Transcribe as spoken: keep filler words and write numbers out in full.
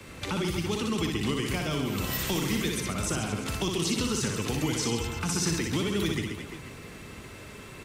A veinticuatro noventa y nueve cada uno. Horribles para asar o trocitos de cerdo con hueso a sesenta y nueve noventa y nueve.